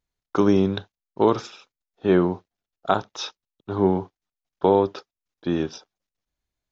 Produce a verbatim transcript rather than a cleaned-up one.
glin, wrth, hyw, at, nhw, bod, bydd